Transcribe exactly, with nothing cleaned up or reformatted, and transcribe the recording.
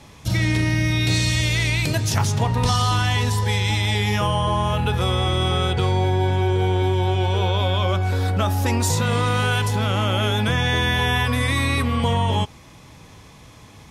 Just what lies beyond the door, nothing certain.